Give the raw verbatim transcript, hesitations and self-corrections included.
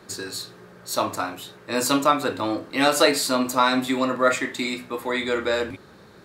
Sometimes. And then sometimes I don't. You know, it's like sometimes you want to brush your teeth before you go to bed.